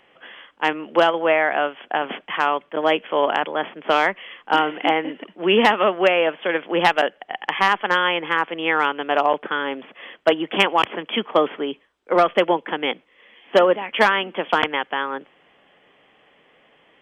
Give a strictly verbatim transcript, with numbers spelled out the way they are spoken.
I'm well aware of, of how delightful adolescents are, um, and we have a way of sort of, we have a, a half an eye and half an ear on them at all times, but you can't watch them too closely or else they won't come in. So exactly. It's trying to find that balance.